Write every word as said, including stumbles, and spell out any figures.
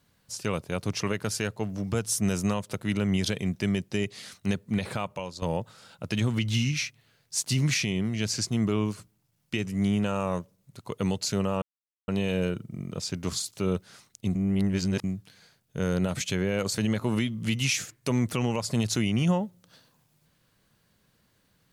let. Já toho člověka si jako vůbec neznal v takovéhle míře intimity, ne, nechápal ho. A teď ho vidíš s tím vším, že jsi s ním byl pět dní na jako emocionálně asi dost intimní návštěvě. Osvědím, jako vidíš v tom filmu vlastně něco jiného?